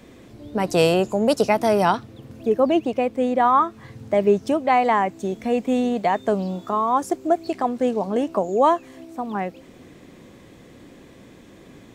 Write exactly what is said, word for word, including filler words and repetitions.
Mà chị cũng biết chị Cathy hả? Chị có biết chị Cathy đó. Tại vì trước đây là chị Cathy đã từng có xích mích với công ty quản lý cũ á. Xong rồi